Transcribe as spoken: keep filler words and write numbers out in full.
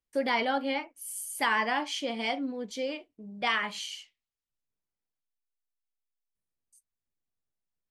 तो डायलॉग है, सारा शहर मुझे डैश।